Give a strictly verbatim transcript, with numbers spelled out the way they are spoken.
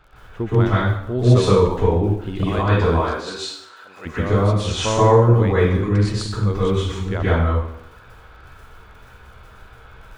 Krugman also a poet he idolizes and regards as far and away the greatest composer for the piano.